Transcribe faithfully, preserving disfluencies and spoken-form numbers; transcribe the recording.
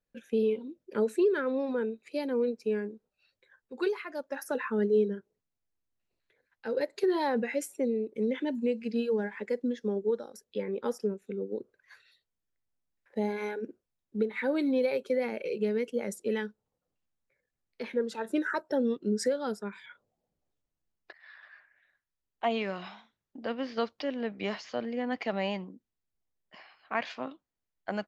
فيه أو فينا عمومًا، في أنا وأنتِ يعني، وكل حاجة بتحصل حوالينا. أوقات كده باحس إن إن إحنا بنجري ورا حاجات مش موجودة أص يعني أصلًا في الوجود، فبنحاول نلاقي كده إجابات لأسئلة إحنا مش عارفين حتى ن نصيغها صح. أيوه، ده بالضبط اللي بيحصل لي أنا كمان، عارفة، أنا